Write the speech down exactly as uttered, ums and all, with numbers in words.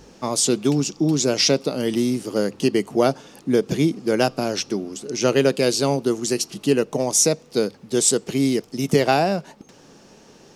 en ce douze août, j'achète un livre québécois, le prix de la page douze. J'aurai l'occasion de vous expliquer le concept de ce prix littéraire.